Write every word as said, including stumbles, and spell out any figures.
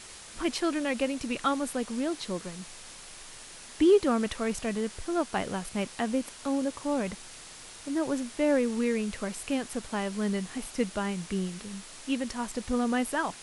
My children are getting to be almost like real children. B dormitory started a pillow fight last night of its own accord, and though it was very wearying to our scant supply of linen, I stood by and beamed, and even tossed a pillow myself.